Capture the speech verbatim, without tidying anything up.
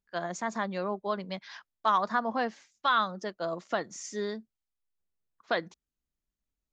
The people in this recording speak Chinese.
个沙茶牛肉锅里面煲，他们会放这个粉丝粉